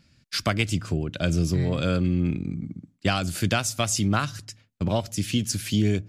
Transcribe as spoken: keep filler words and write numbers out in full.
Spaghetti-Code. Also so, mhm. ähm, ja, also für das, was sie macht, verbraucht sie viel zu viel